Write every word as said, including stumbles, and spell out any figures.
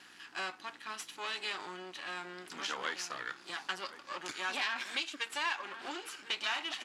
äh, Podcast-Folge und ähm, muss ich auch euch sagen. Ja, also du, ja, ja. mich speziell und uns begleitest